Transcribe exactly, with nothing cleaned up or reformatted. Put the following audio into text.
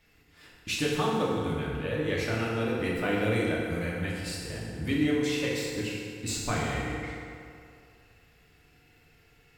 İşte tam da bu dönemde yaşananları detaylarıyla öğrenmek isteyen William Shakespeare İspanya'ya gider.